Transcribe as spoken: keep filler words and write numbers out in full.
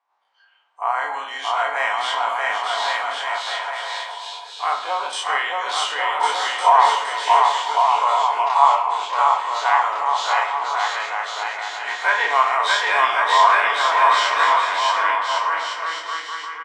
I will use my hands. I'm demonstrating the strain with the power exactly the same. Depending on how steady the strength